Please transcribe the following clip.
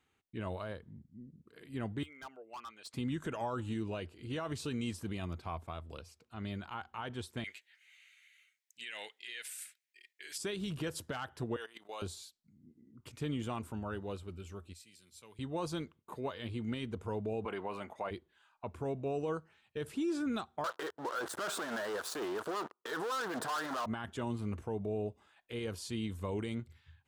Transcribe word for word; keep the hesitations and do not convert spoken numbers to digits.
you know, I, you know, being number one on this team, you could argue like he obviously needs to be on the top five list. I mean, I, I just think, you know, if say he gets back to where he was, continues on from where he was with his rookie season. So he wasn't quite, he made the Pro Bowl, but he wasn't quite a Pro Bowler. If he's in the, especially in the A F C, if we're, if we're even talking about Mac Jones in the Pro Bowl A F C voting,